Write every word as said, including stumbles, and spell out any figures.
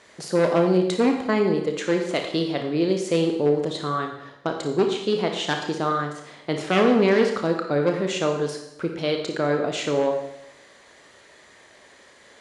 saw only too plainly the truth that he had really seen all the time, but to which he had shut his eyes, and throwing Mary's cloak over her shoulders, prepared to go ashore.